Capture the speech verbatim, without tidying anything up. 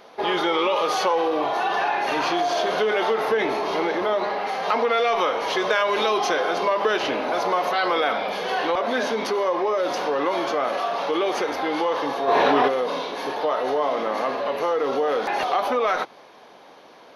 using a lot of soul, and she's, she's doing a good thing. And you know, I'm gonna love her. She's down with Lotec. That's my brethren. That's my family. You know, I've listened to her words for a long time. But Lotec's been working for with her for quite a while now. I've, I've heard her words. I feel like